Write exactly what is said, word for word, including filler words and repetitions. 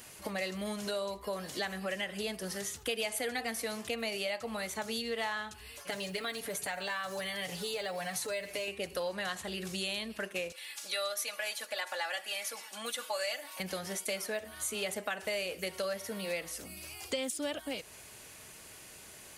comer el mundo con la mejor energía, entonces quería hacer una canción que me diera como esa vibra, también de manifestar la buena energía, la buena suerte, que todo me va a salir bien, porque yo siempre he dicho que la palabra tiene su, mucho poder, entonces Tezuer sí hace parte de, de todo este universo. Tezuer,